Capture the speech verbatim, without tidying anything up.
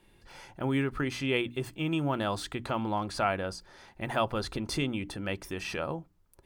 And we would appreciate if anyone else could come alongside us and help us continue to make this show.